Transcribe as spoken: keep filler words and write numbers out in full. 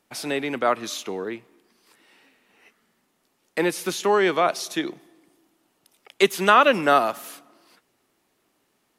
fascinating about his story? And it's the story of us too. It's not enough